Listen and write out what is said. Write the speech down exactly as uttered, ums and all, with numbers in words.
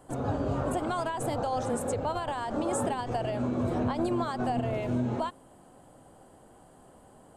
Занимал разные должности: повара, администраторы, аниматоры.